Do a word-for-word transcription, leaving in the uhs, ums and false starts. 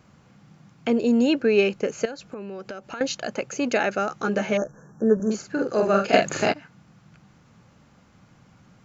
An inebriated sales promoter punched a taxi driver on the head in a dispute over cab fare.